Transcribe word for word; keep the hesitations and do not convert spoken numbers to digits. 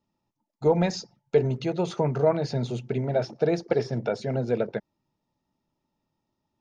Gómez permitió dos jonrones en sus primeras tres presentaciones de la temporada.